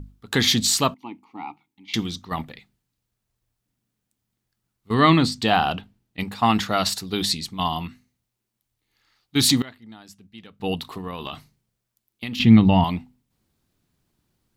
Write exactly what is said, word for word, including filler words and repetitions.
because she'd slept like crap and she was grumpy. Verona's dad, in contrast to Lucy's mom, Lucy recognized the beat-up old Corolla, inching along